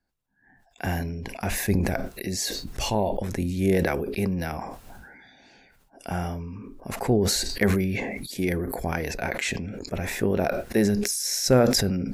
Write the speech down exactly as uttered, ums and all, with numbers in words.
And I think that is part of the year that we're in now. Um, of course, every year requires action, but I feel that there's a certain